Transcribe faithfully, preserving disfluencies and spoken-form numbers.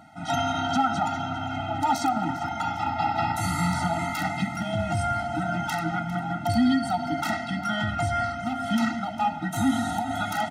Georgia, what's up with? These are the cockiness, when they call them the teens of the cockiness. No fear, no aggregates, from the